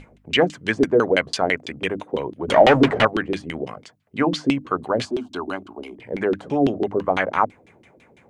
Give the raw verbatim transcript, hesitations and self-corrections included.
Just visit their website to get a quote with all the coverages you want. You'll see Progressive's direct rate, and their tool will provide options